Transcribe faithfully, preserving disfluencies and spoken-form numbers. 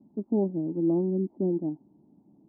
before her were long and slender.